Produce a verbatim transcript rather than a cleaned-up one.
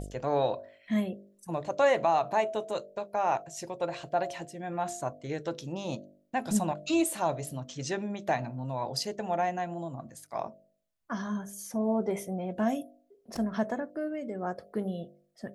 ですけど、はい、その例えばバイト と, とか仕事で働き始めましたっていう時になんかそのいいサービスの基準みたいなものは教えてもらえないものなんですか？ああ、そうですね。バイその働く上では特にその